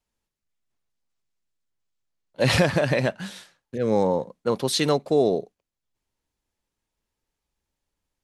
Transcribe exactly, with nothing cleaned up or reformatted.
いや、でも、でも年の功